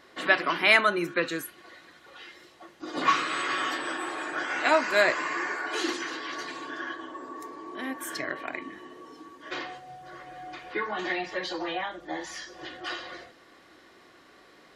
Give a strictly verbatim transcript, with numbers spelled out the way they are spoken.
She's about to go ham on these bitches. Oh, good. That's terrifying. You're wondering if there's a way out of this.